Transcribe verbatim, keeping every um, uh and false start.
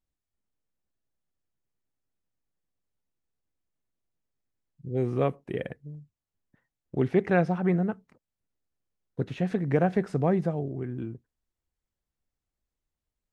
بالظبط يعني. والفكره يا صاحبي ان انا كنت شايف الجرافيكس بايظه وال...